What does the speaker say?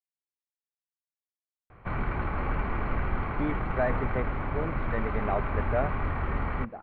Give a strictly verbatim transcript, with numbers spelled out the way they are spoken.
Die zwei bis sechs Grundständigen Laubblätter sind